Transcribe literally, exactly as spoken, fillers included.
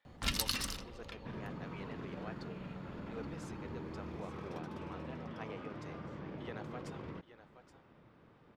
kwa kuchunguza tabia na mienendo ya watu, ni wepesi katika kutambua kuwa maagano haya yote yanafuata yanafuata